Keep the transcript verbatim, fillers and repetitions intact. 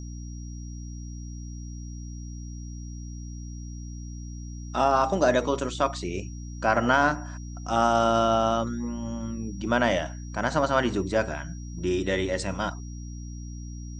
Eh, aku nggak ada culture shock sih, karena em, gimana ya? Karena sama-sama di Jogja kan, di dari S M A.